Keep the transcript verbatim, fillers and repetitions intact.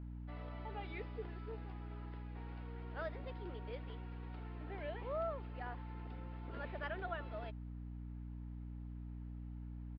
I'm not used to this. Oh, this is making me dizzy. Is it really? Woo, yeah. Because I don't know where I'm going.